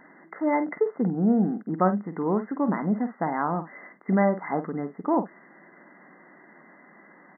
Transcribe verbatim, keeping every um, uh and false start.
최한 크리스님, 이번 주도 수고 많으셨어요. 주말 잘 보내시고